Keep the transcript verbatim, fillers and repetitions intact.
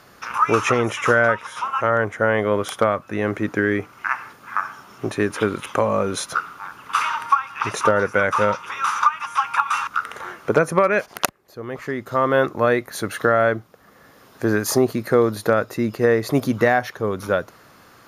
We'll change tracks, iron triangle to stop the M P three. You can see it says it's paused. And start it back up. But that's about it. So make sure you comment, like, subscribe. Visit sneaky codes dot t k, sneaky dash codes dot t k.